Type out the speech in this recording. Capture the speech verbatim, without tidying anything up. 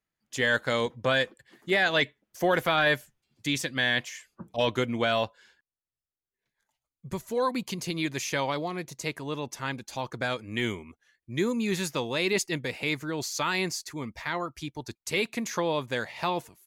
Jericho. But yeah, like four to five, decent match, all good and well. Before we continue the show, I wanted to take a little time to talk about Noom. Noom uses the latest in behavioral science to empower people to take control of their health